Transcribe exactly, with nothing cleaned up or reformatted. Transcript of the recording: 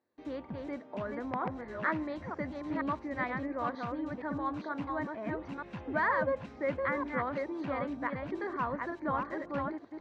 Kate hated Voldemort and makes Sid's scheme of uniting Roshni with her mom come to an end. Where with Sid and Roshni getting back to the house, the plot is going to